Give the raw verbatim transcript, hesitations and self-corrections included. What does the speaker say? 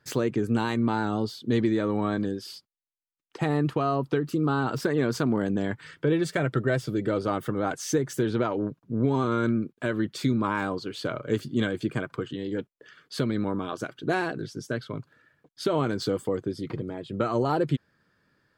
This lake is nine miles. Maybe the other one is ten, twelve, thirteen miles, you know, somewhere in there. But it just kind of progressively goes on from about six. There's about one every two miles or so. If, you know, if you kind of push, you know, you got so many more miles after that. There's this next one, so on and so forth, as you can imagine. But a lot of people